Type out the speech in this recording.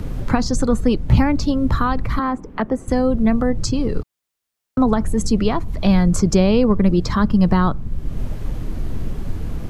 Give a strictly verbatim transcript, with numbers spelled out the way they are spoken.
Precious Little Sleep Parenting Podcast, episode number two. I'm Alexis G B F, and today we're going to be talking about